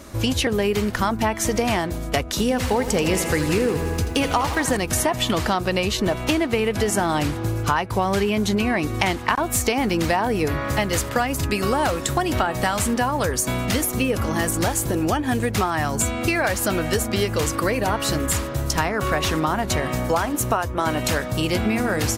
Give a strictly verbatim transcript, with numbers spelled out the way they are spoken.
feature-laden compact sedan, the Kia Forte is for you. It offers an exceptional combination of innovative design, high-quality engineering, and outstanding value, and is priced below twenty-five thousand dollars. This vehicle has less than one hundred miles. Here are some of this vehicle's great options: tire pressure monitor, blind spot monitor, heated mirrors,